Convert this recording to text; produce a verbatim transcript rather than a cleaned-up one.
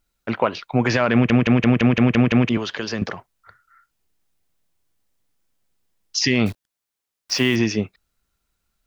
Tal cual, como que se abre mucho, mucho, mucho, mucho, mucho, mucho, mucho, mucho y busca el centro. Sí, sí, sí, sí.